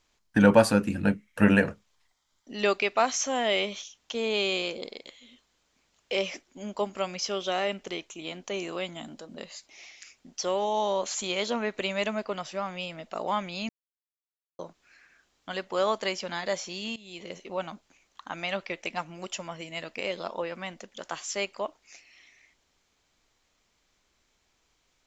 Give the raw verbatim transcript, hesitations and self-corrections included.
Te lo paso a ti, no hay problema. Lo que pasa es que es un compromiso ya entre cliente y dueña, entonces yo, si ella me, primero me conoció a mí, me pagó a mí, no le puedo traicionar así y decir, bueno, a menos que tengas mucho más dinero que ella, obviamente, pero estás seco.